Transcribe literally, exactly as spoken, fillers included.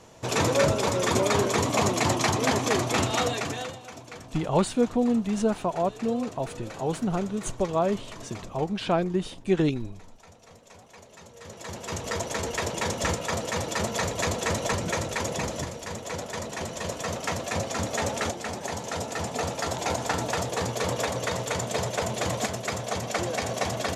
Die Auswirkungen dieser Verordnung auf den Außenhandelsbereich sind augenscheinlich gering.